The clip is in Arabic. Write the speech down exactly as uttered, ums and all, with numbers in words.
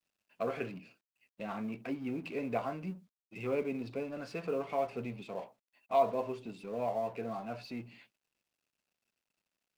أروح الريف. يعني أي weekend عندي هواية بالنسبة لي إن أنا أسافر أروح أقعد في الريف بصراحة، أقعد بقى في وسط الزراعة كده مع نفسي.